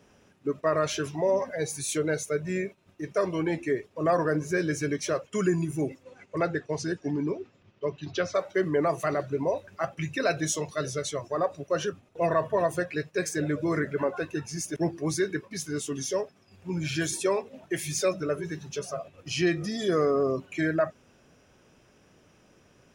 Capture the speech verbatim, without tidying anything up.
le parachèvement institutionnel, c'est-à-dire étant donné qu'on a organisé les élections à tous les niveaux, on a des conseillers communaux, donc Kinshasa peut maintenant valablement appliquer la décentralisation. Voilà pourquoi j'ai, en rapport avec les textes légaux réglementaires qui existent, proposé des pistes de solutions pour une gestion efficiente de la ville de Kinshasa. J'ai dit euh, que la